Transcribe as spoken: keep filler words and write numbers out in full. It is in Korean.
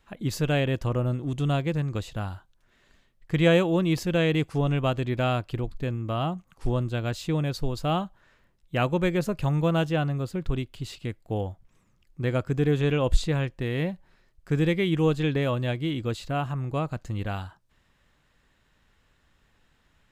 이스라엘의 더러는 우둔하게 된 것이라. 그리하여 온 이스라엘이 구원을 받으리라 기록된 바 구원자가 시온에서 오사 야곱에게서 경건하지 않은 것을 돌이키시겠고 내가 그들의 죄를 없이 할 때에 그들에게 이루어질 내 언약이 이것이라 함과 같으니라.